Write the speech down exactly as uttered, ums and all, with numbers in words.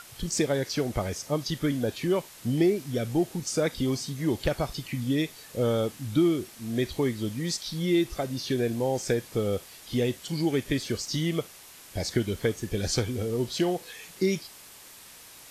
toutes ces réactions me paraissent un petit peu immatures, mais il y a beaucoup de ça qui est aussi dû au cas particulier euh, de Metro Exodus, qui est traditionnellement cette, euh, qui a toujours été sur Steam, parce que de fait c'était la seule euh, option, et